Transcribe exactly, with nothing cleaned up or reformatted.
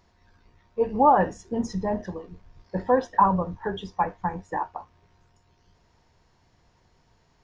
It was, incidentally, the first album purchased by Frank Zappa.